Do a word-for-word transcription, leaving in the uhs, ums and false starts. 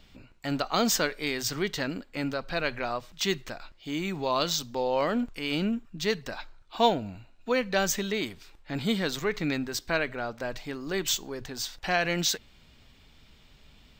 And the answer is written in the paragraph Jeddah. He was born in Jeddah. Home. Where does he live? And he has written in this paragraph that he lives with his parents.